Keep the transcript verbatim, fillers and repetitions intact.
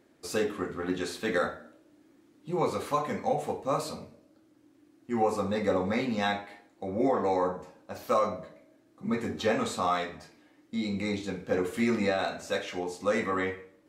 sacred religious figure. He was a fucking awful person. He was a megalomaniac, a warlord, a thug, committed genocide. He engaged in pedophilia and sexual slavery.